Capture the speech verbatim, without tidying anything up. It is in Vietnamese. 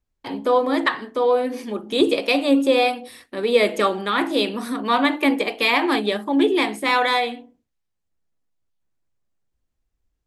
Bạn tôi mới tặng tôi một ký chả cá Nha Trang, mà bây giờ chồng nói thèm món bánh canh chả cá mà giờ không biết làm sao đây.